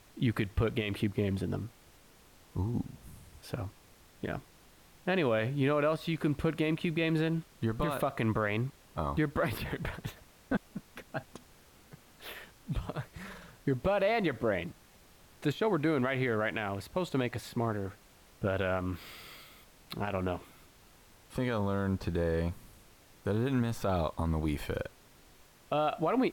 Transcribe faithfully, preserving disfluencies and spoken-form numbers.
you could put GameCube games in them. Ooh. So, yeah. Anyway, you know what else you can put GameCube games in? Your butt. Your fucking brain. Oh. Your brain. Your God. Your butt and your brain. The show we're doing right here, right now, is supposed to make us smarter, but um, I don't know. I think I learned today that I didn't miss out on the Wii Fit. Uh, why don't we